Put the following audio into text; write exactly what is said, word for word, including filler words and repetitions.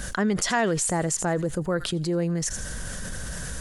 I'm entirely satisfied with the work you're doing, Miss